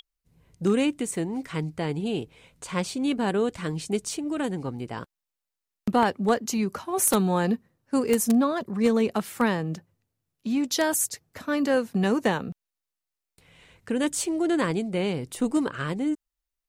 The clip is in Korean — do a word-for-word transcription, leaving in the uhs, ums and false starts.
노래의 뜻은 간단히 자신이 바로 당신의 친구라는 겁니다. But what do you call someone who is not really a friend? You just kind of know them. 그러나 친구는 아닌데 조금 아는